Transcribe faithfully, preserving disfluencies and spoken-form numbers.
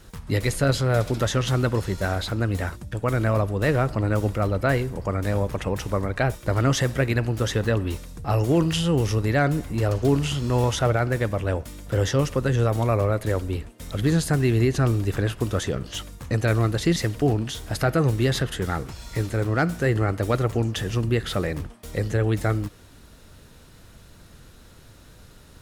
I aquestes puntuacions s'han d'aprofitar, s'han de mirar. Que quan aneu a la bodega, quan aneu a comprar el detall o quan aneu a qualsevol supermercat, demaneu sempre quina puntuació té el vi. Alguns us ho diran i alguns no sabran de què parleu, però això us pot ajudar molt a l'hora de triar un vi. Els vins estan dividits en diferents puntuacions. Entre noranta-sis i cent punts es tracta d'un vi excepcional. Entre noranta i noranta-quatre punts és un vi excel·lent. Entre vuitanta